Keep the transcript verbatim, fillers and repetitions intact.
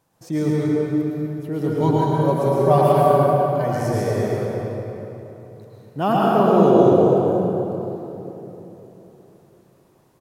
You through the book of the prophet Isaiah, not the whole,